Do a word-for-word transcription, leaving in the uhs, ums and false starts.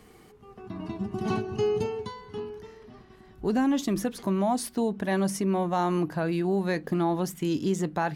U današnjem Srpskom mostu prenosimo vam kao i uvek novosti iz eparhije